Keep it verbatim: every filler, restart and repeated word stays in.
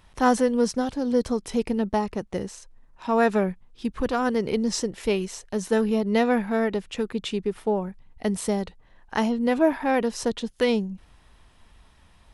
Thazin was not a little taken aback at this. However, he put on an innocent face, as though he had never heard of Chokichi before, and said, "I have never heard of such a thing."